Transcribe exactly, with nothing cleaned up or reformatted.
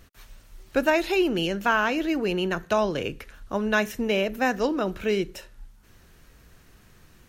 Byddai rheini yn dda i rywun i Nadolig, ond wnaeth neb feddwl mewn pryd.